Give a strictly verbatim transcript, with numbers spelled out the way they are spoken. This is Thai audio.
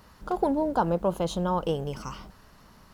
ก็คุณผู้กำกับไม่โปรเฟสชั่นอลเองนี่ค่ะ